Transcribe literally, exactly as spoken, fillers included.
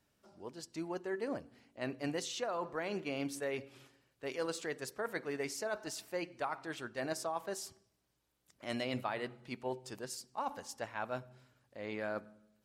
we'll just do what they're doing. And in this show, Brain Games, they they illustrate this perfectly. They set up this fake doctor's or dentist's office, and they invited people to this office to have a, a uh,